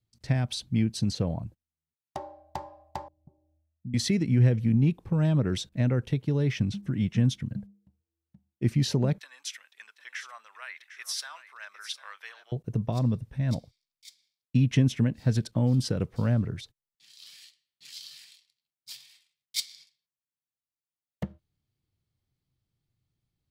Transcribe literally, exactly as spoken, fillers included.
taps, mutes, and so on. You see that you have unique parameters and articulations for each instrument. If you select an instrument in the picture on the right, its sound parameters are available at the bottom of the panel. Each instrument has its own set of parameters.